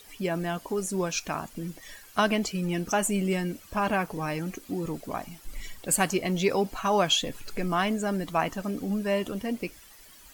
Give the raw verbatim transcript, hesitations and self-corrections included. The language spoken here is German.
vier Mercosur-Staaten, Argentinien, Brasilien, Paraguay und Uruguay. Das hat die N G O PowerShift gemeinsam mit weiteren Umwelt- und Entwicklungs